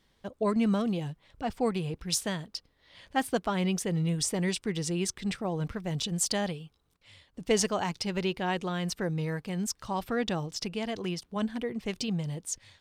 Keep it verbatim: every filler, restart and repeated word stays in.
or pneumonia by forty-eight percent. That's the findings in a new Centers for Disease Control and Prevention study. The physical activity guidelines for Americans call for adults to get at least one hundred fifty minutes